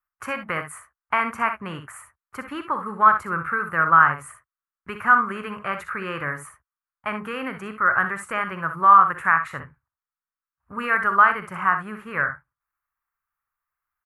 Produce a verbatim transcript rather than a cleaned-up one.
tidbits, and techniques to people who want to improve their lives, become leading-edge creators, and gain a deeper understanding of law of attraction. We are delighted to have you here.